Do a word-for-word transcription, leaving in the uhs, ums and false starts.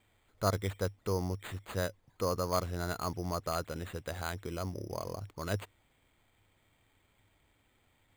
tarkistettua, mutta sitten se tuota varsinainen ampumataito, niin se tehdään kyllä muualla. Et monet